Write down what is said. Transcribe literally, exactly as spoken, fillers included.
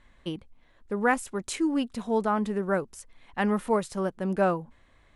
The rest were too weak to hold on to the ropes and were forced to let them go.